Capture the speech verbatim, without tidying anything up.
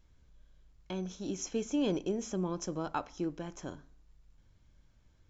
and he is facing an insurmountable uphill battle